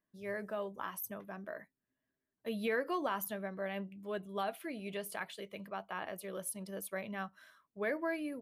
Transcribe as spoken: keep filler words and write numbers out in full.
a year ago last November. A year ago last November, and I would love for you just to actually think about that as you're listening to this right now. Where were you